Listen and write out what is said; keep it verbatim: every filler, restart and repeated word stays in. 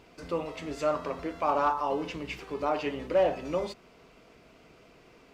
Estão otimizando para preparar a última dificuldade ali em breve? Não